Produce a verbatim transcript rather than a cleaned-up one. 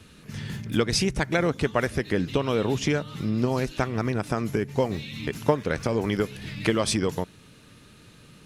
Lo que sí está claro es que parece que el tono de Rusia no es tan amenazante con, contra Estados Unidos que lo ha sido con